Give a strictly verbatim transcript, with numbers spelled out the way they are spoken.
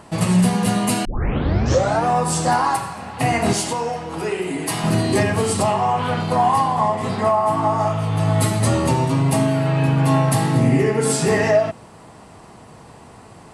Well, stop and he spoke clear. It was coming from the God. It was him.